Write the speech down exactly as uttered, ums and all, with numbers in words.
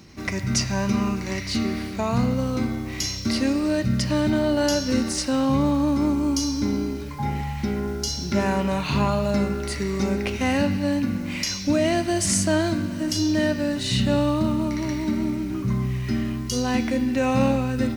A tunnel that you follow to a tunnel of its own, down a hollow to a cavern where the sun has never shone, like a door that